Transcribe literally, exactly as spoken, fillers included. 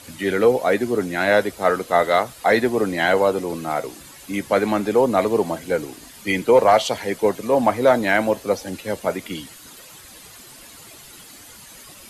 జడ్జీలలో ఐదుగురు న్యాయాధికారులు కాగా ఐదుగురు న్యాయవాదులు ఉన్నారు. ఈ పది మందిలో నలుగురు మహిళలు. దీంతో రాష్ట్ర హైకోర్టులో మహిళా న్యాయమూర్తుల సంఖ్య పదికి